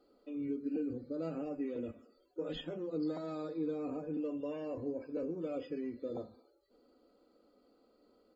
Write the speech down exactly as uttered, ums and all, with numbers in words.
من يضلله فلا هادي له وأشهد أن لا إله إلا الله وحده لا شريك له